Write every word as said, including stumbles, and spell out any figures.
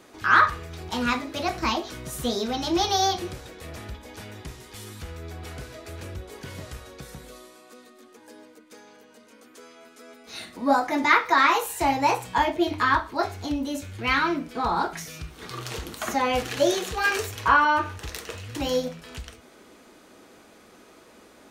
off and have a bit of play. See you in a minute. Welcome back, guys. So let's open up what's in this brown box. So these ones are the